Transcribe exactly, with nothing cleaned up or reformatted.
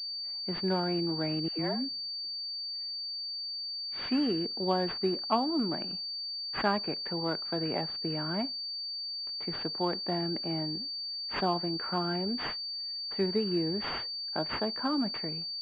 Is Noreen Rainier? Yeah. She was the only psychic to work for the F B I to support them in solving crimes through the use of psychometry.